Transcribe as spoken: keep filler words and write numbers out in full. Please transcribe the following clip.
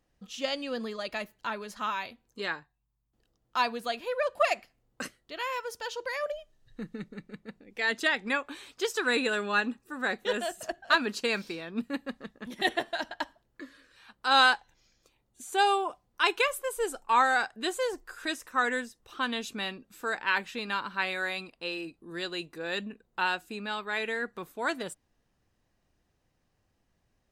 genuinely like I I was high. Yeah. I was like, hey, real quick, did I have a special brownie? Gotta check. No, just a regular one for breakfast. I'm a champion. uh, so I guess this is our, this is Chris Carter's punishment for actually not hiring a really good uh, female writer before this.